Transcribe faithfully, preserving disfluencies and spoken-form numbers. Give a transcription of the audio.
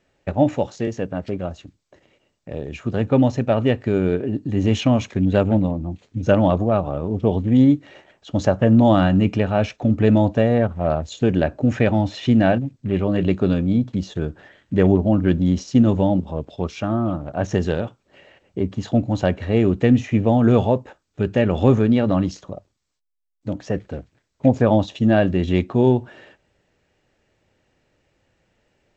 renforcer cette intégration. Euh, je voudrais commencer par dire que les échanges que nous, avons dans, dans, nous allons avoir aujourd'hui sont certainement un éclairage complémentaire à ceux de la conférence finale des Journées de l'économie qui se dérouleront le jeudi six novembre prochain à seize heures et qui seront consacrés au thème suivant « L'Europe peut-elle revenir dans l'histoire ?» Donc cette conférence finale des G E C O